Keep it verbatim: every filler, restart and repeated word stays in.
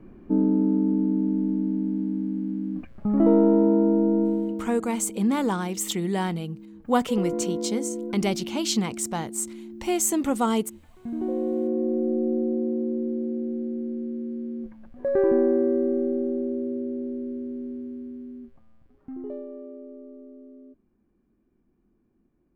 Progress in their lives through learning. Working with teachers and education experts, Pearson provides